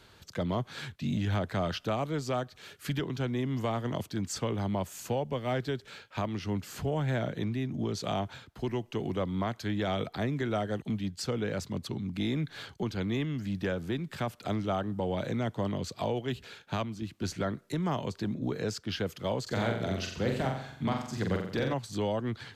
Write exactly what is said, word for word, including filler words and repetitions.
Die I H K Stade sagt, viele Unternehmen waren auf den Zollhammer vorbereitet, haben schon vorher in den U S A Produkte oder Material eingelagert, um die Zölle erstmal zu umgehen. Unternehmen wie der Windkraftanlagenbauer Enercon aus Aurich haben sich bislang immer aus dem U S-Geschäft rausgehalten. Ein Sprecher macht sich aber dennoch Sorgen,